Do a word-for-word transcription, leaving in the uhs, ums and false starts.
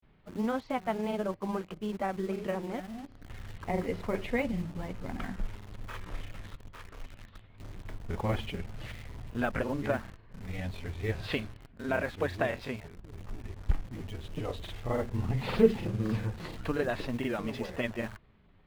no sea tan negro como el que pinta Blade Runner, as is portrayed in Blade Runner. The question. La pregunta. The answer is yes. Sí, la respuesta es sí. You just justified my existence. Tú le das sentido a mi existencia.